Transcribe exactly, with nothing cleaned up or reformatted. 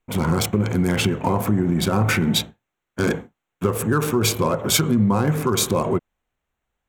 to the hospital and they actually offer you these options, uh, the, your first thought, certainly my first thought would